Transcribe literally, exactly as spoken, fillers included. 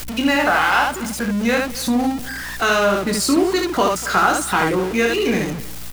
Viele Rat ist bei mir zum äh, Besuch im Podcast. Hallo, ihr Lieben!